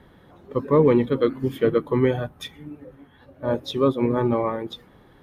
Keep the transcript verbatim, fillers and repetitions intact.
Papa we abonye ka gakufi gakomeye ati “Nta kibazo mwana wanjye.